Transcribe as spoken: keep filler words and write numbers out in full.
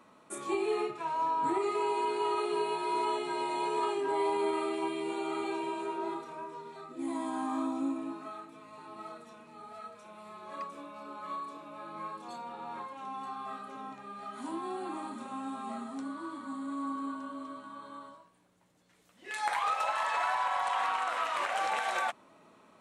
Keep breathing now.